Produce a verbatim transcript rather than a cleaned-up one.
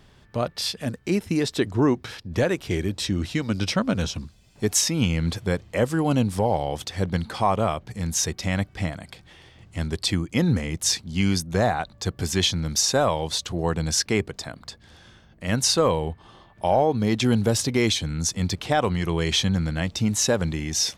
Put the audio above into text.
but an atheistic group dedicated to human determinism. It seemed that everyone involved had been caught up in satanic panic, and the two inmates used that to position themselves toward an escape attempt. And so, all major investigations into cattle mutilation in the nineteen seventies